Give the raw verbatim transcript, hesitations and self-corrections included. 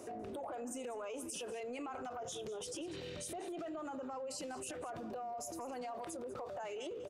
duchem zero waste, żeby nie marnować żywności. Świetnie będą nadawały się na przykład do stworzenia owocowych koktajli.